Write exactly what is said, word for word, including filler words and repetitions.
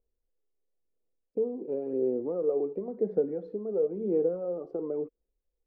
Sí, eh, bueno, la última que salió sí me la vi, era, o sea, me gustó.